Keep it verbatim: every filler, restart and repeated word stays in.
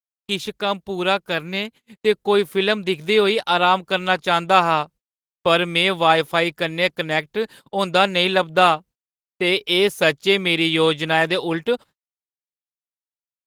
किश कम्म पूरा करने ते कोई फिल्म दिखदे होई अराम करना चांह्‌दा हा, पर में वाई-फाई कन्नै कनैक्ट होंदा नेईं लभदा, ते एह् सच्चैं मेरी योजनाएं दे उल्ट